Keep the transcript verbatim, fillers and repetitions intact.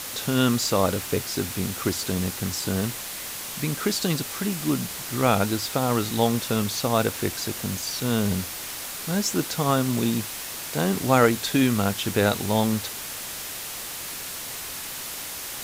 term side effects of vincristine are concerned, vincristine's a pretty good drug as far as long-term side effects are concerned. Most of the time we don't worry too much about long